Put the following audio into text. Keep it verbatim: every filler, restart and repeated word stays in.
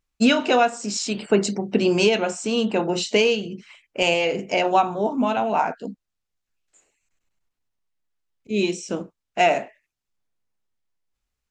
E o que eu assisti, que foi tipo o primeiro, assim, que eu gostei, é, é O Amor Mora ao Lado. Isso, é.